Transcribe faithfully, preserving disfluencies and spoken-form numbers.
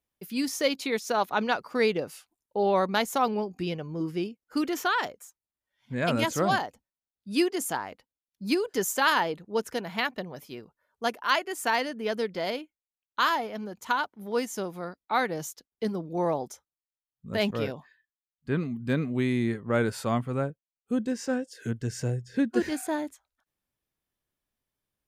If you say to yourself, I'm not creative, or my song won't be in a movie, who decides? Yeah, and that's guess right. what? You decide. You decide what's going to happen with you. Like I decided the other day, I am the top voiceover artist in the world. That's Thank right. you. Didn't didn't we write a song for that? Who decides? Who decides? Who, de- Who decides?